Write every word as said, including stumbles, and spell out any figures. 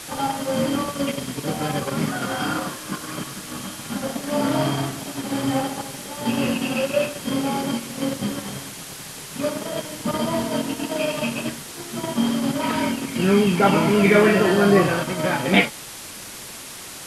Yung dapat yung gawin ito kung ano yun.